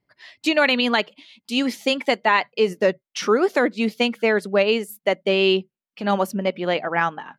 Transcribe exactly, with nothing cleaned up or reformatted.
Do you know what I mean? Like, do you think that that is the truth, or do you think there's ways that they can almost manipulate around that?